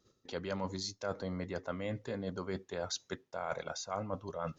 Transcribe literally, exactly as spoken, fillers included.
che abbiamo visitato immediatamente, né dovette aspettare la salma durante